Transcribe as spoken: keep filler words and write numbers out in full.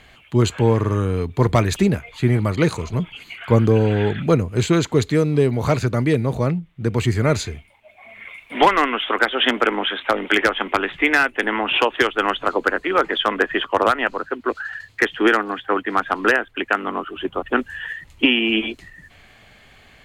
pues por, por Palestina, sin ir más lejos, ¿no? Cuando, bueno, eso es cuestión de mojarse también, ¿no, Juan? De posicionarse. Bueno, en nuestro caso siempre hemos estado implicados en Palestina. Tenemos socios de nuestra cooperativa, que son de Cisjordania, por ejemplo, que estuvieron en nuestra última asamblea explicándonos su situación. Y